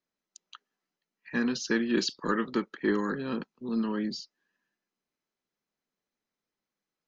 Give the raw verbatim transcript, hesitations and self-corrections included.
Hanna City is part of the Peoria, Illinois